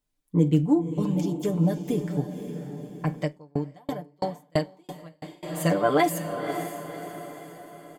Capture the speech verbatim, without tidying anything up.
На бегу он налетел на тыкву. От такого удара толстая тыква сорвалась